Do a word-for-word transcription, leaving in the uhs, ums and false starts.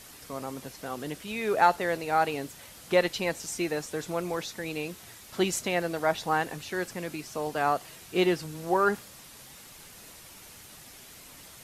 what's going on with this film. And if you out there in the audience get a chance to see this, there's one more screening. Please stand in the rush line. I'm sure it's going to be sold out. It is worth